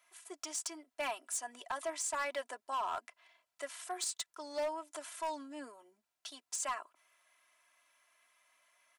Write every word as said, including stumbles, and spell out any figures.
the distant banks on the other side of the bog, the first glow of the full moon peeps out.